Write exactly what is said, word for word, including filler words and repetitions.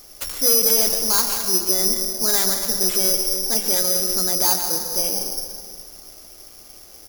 created last weekend when I went to visit my family for my dad's birthday.